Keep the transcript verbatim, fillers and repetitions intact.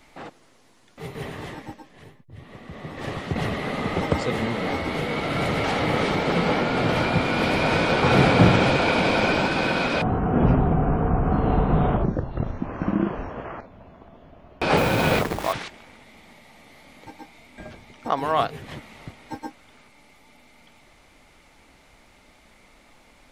I'm alright.